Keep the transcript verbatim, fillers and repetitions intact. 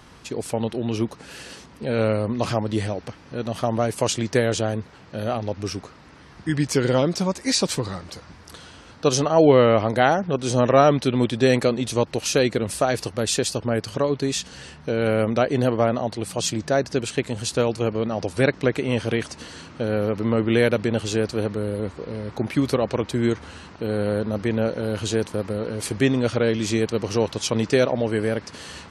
of van het onderzoek, uh, dan gaan we die helpen. Uh, dan gaan wij facilitair zijn uh, aan dat bezoek. U biedt de ruimte. Wat is dat voor ruimte? Dat is een oude hangar. Dat is een ruimte, dan moet u denken aan iets wat toch zeker een vijftig bij zestig meter groot is. Uh, daarin hebben wij een aantal faciliteiten ter beschikking gesteld. We hebben een aantal werkplekken ingericht. Uh, we hebben meubilair daar binnen gezet. We hebben uh, computerapparatuur uh, naar binnen uh, gezet. We hebben uh, verbindingen gerealiseerd. We hebben gezorgd dat sanitair allemaal weer werkt.